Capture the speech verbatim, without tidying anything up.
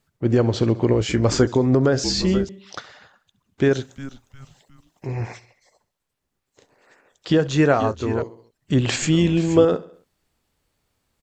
Vediamo se lo conosci, ma secondo me sì, per chi ha girato il film